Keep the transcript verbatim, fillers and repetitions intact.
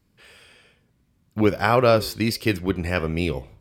Without us, these kids wouldn't have a meal.